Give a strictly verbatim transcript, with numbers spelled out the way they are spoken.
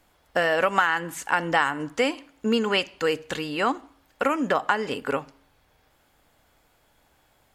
eh, romanzo andante, minuetto e trio, rondò allegro.